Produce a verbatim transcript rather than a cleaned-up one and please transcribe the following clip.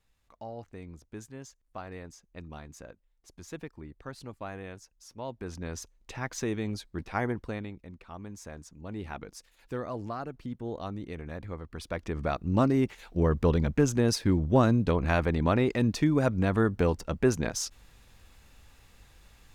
all things business, finance, and mindset, specifically personal finance, small business, tax savings, retirement planning, and common sense money habits. There are a lot of people on the internet who have a perspective about money or building a business who, one, don't have any money, and two, have never built a business.